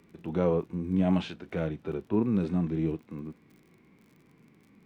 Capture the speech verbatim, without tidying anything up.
Тогава нямаше така литература, не знам дали